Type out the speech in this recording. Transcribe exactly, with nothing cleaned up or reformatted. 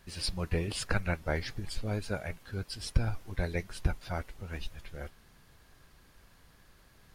Dieses Modells kann dann beispielsweise ein kürzester oder längster Pfad berechnet werden.